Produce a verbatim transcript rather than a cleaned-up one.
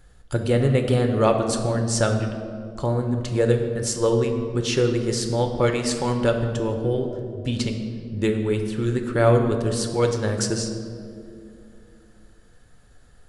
Again and again Robin's horn sounded, calling them together, and slowly but surely his small parties formed up into a whole, beating their way through the crowd with their swords and axes.